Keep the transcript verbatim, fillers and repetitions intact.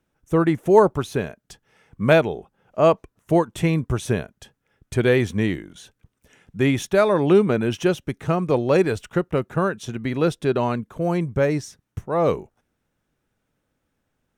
thirty-four percent. Metal up fourteen percent. Today's news. The Stellar Lumen has just become the latest cryptocurrency to be listed on Coinbase Pro.